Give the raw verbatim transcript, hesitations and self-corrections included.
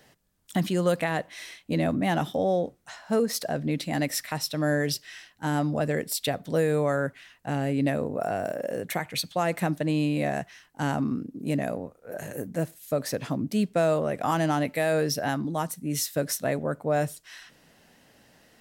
If you look at, you know, man, a whole host of Nutanix customers, um, whether it's JetBlue or, uh, you know, uh, Tractor Supply Company, uh, um, you know, uh, the folks at Home Depot, like on and on it goes. Um, lots of these folks that I work with,